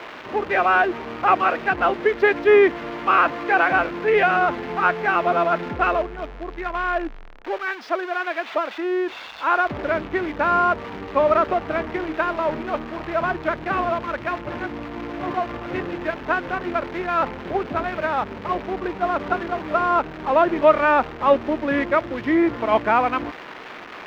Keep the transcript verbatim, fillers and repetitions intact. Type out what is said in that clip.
Cordial ha marcat el Pichichi, Màscara Garcia, acaba d'avançar la Unió Esportiva Valls, comença liderant aquest partit, ara amb tranquil·litat, sobretot tranquil·litat, la Unió Esportiva Valls acaba de marcar el primer gol del partit mitjançant Dani Garcia, ho celebra el públic de l'estadi del Milà, Eloi Bigorra, el públic embogit, però acaben amb